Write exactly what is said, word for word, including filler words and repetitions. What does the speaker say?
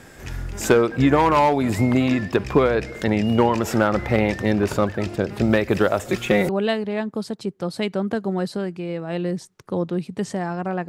So you don't always need to put an enormous amount of paint into something to, to make a drastic change. Igual le agregan cosas chistosas y tontas como eso de que Violet, como tú dijiste, se agarra la